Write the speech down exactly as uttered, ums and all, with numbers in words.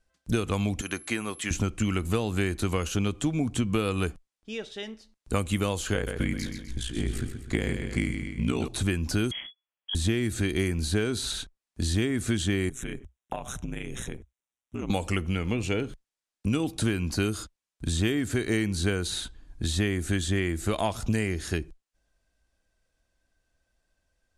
Ja, dan moeten de kindertjes natuurlijk wel weten waar ze naartoe moeten bellen. Hier, Sint. Dankjewel, schrijfpiet. Dus even kijken. nul twintig zeven een zes zeven zeven acht negen. Makkelijk nummer, zeg. nul twintig zeven een zes zeven zeven acht negen.